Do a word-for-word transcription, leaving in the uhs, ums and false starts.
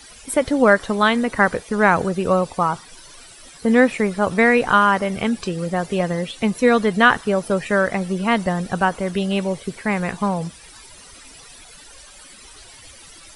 He set to work to line the carpet throughout with the oilcloth. The nursery felt very odd and empty without the others, and Cyril did not feel so sure as he had done about their being able to cram it home.